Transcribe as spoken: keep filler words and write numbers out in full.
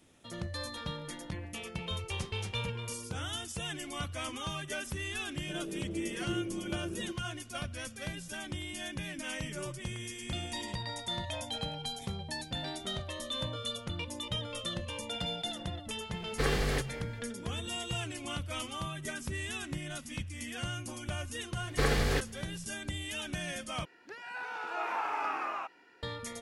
Sasa ni mwaka moja sio ni rafiki yangu, lazima nipate pesa niende Nairobi. Walala ni mwaka moja sio ni rafiki yangu, lazima nipate pesa niende Nairobi.